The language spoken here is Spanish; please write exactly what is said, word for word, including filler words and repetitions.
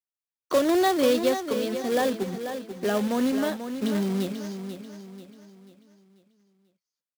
Con una de ellas comienza el álbum, la homónima Mi Niñez.